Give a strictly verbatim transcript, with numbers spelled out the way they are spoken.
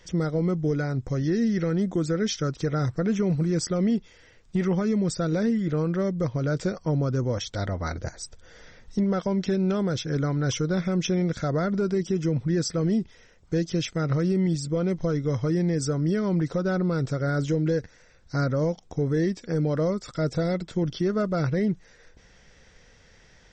مقام بلندپایه ایرانی گزارش داد که رهبر جمهوری اسلامی نیروهای مسلح ایران را به حالت آماده باش درآورده است. این مقام که نامش اعلام نشده همچنین خبر داده که جمهوری اسلامی به کشورهای میزبان پایگاه‌های نظامی آمریکا در منطقه از جمله عراق، کویت، امارات، قطر، ترکیه و بحرین